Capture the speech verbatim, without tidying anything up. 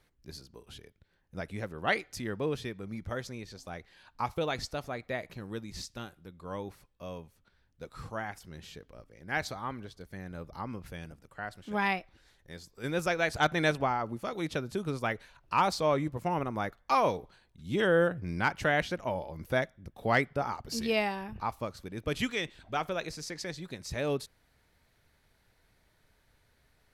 this is bullshit. Like, you have a right to your bullshit, but me personally, it's just like, I feel like stuff like that can really stunt the growth of the craftsmanship of it. And that's what I'm just a fan of. I'm a fan of the craftsmanship. Right. And it's, and it's like, like, I think that's why we fuck with each other too. Cause it's like, I saw you perform and I'm like, oh, you're not trashed at all. In fact, the, quite the opposite. Yeah. I fucks with it. But you can, but I feel like it's a sixth sense. You can tell. T-